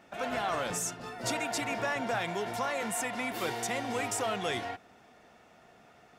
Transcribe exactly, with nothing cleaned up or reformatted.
Banyaris. Chitty Chitty Bang Bang will play in Sydney for ten weeks only.